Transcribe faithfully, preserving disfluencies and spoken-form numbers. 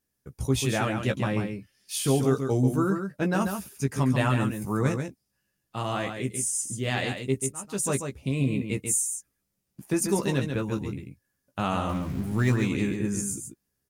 push it out and get my shoulder over enough to come down and through it. Uh, it's, yeah, it, it's, it's not just like, like pain, it's physical, physical inability, um, really is